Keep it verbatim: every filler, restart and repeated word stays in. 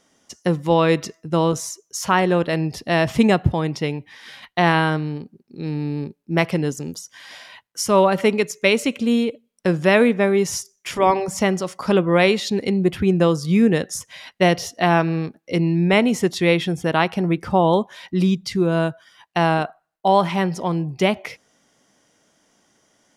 avoid those siloed and uh, finger pointing um, mm, mechanisms. So I think it's basically a very, very strong sense of collaboration in between those units that um, in many situations that I can recall lead to a, a all hands on deck